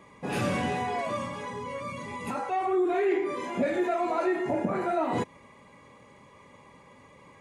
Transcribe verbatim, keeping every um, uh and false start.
छाता बुडू नाही, हे मी जरा माझी खोपट करा.